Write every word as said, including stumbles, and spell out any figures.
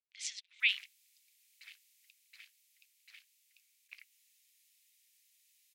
This is great.